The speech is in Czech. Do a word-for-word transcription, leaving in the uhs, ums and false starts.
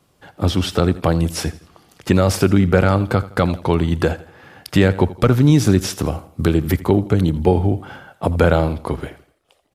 A zůstali panici. Ti následují beránka kamkoliv jde. Ti jako první z lidstva byli vykoupeni Bohu a beránkovi.